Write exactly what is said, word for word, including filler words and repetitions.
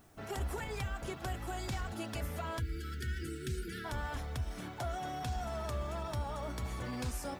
Per quegli occhi, per quegli occhi che fanno da luna. Oh, non so